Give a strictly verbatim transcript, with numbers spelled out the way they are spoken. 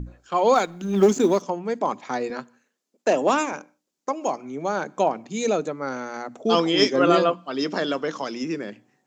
เขาอ่ะรู้สึกว่าเขาไม่ปลอดภัยนะแต่ว่าต้องบอกงี้ว่าก่อนที่เราจะมาพูดเอางี้เวลาเราขอลี้ภัยเราไปขอลี้ที่ไหน